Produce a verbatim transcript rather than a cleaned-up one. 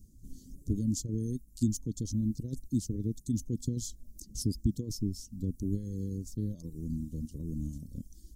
puguem saber quins cotxes han entrat i sobretot quins cotxes sospitosos de poder fer algun, doncs, alguna,